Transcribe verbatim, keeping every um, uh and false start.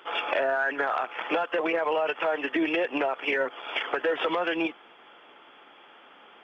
And uh, not that we have a lot of time to do knitting up here, but there's some other neat